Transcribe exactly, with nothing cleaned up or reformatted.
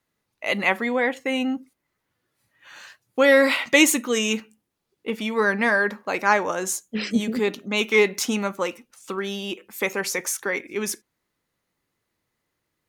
an everywhere thing, where basically, if you were a nerd, like I was, you could make a team of, like, three fifth or sixth grade. It was